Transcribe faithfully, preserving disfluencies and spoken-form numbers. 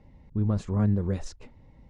We must run the risk.